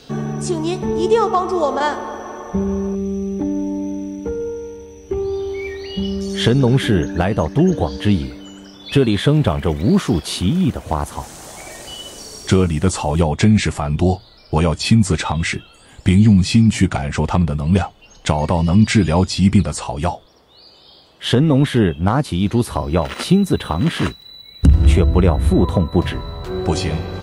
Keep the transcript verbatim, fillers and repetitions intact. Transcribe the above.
请您一定要帮助我们。神农氏来到都广之野，这里生长着无数奇异的花草。这里的草药真是繁多，我要亲自尝试，并用心去感受它们的能量，找到能治疗疾病的草药。神农氏拿起一株草药亲自尝试，却不料腹痛不止。不行，